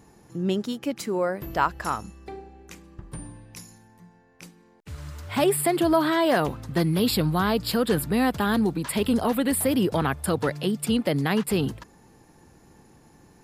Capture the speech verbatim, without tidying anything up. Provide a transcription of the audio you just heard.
minky couture dot com. Hey Central Ohio! The nationwide Children's Marathon will be taking over the city on October eighteenth and nineteenth.